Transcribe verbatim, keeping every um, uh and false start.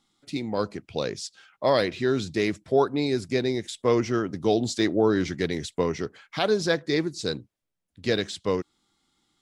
Marketplace. All right, here's Dave Portnoy is getting exposure. The Golden State Warriors are getting exposure. How does Zach Davidson get exposure?